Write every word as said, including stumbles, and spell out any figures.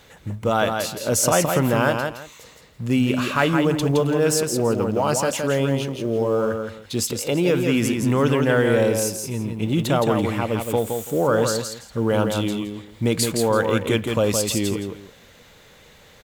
But, but aside, aside from that, that the Hiyu Winter Wilderness or the Wasatch Range or just, just any of these, these northern areas in, in Utah where you have a full forest around you makes for a good place to